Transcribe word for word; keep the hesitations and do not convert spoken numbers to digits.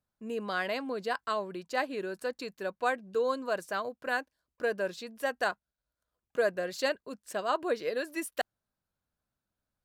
निमाणें म्हज्या आवडीच्या हिरोचो चित्रपट दोन वर्सां उपरांत प्रदर्शीत जाता. प्रदर्शन उत्सवाभशेनूच दिसता.